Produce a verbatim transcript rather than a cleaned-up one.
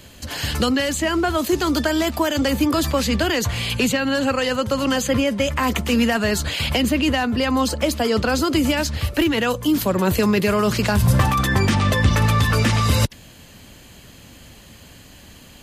donde se han dado cita un total de cuarenta y cinco expositores y se han desarrollado toda una serie de actividades. Enseguida ampliamos esta y otras noticias. Primero, información meteorológica.